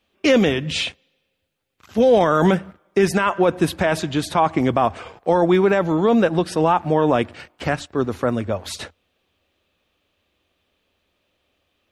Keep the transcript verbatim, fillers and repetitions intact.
image, form is not what this passage is talking about. Or we would have a room that looks a lot more like Casper the Friendly Ghost.